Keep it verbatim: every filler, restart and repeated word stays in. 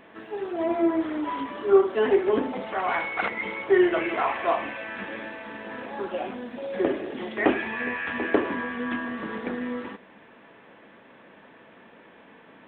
cho thì muốn cho à từ đồng đỏ còn ok